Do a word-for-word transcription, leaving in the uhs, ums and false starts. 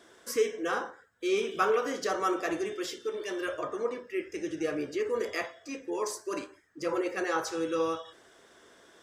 Safe না। এই Bangladesh German কারিগরি প্রশিক্ষণ কেন্দ্রের অটোমোটিভ ট্রেড থেকে যদি আমি যে কোনো একটি কোর্স করি, যেমন এখানে আছে হইল